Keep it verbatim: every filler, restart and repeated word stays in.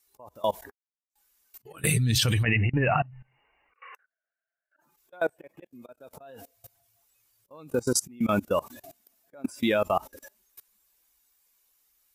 Warte auf. Boah, der Himmel, schau dich mal den Himmel an. Da ist der Klippenwasserfall. Und es ist niemand dort. Ganz wie erwartet.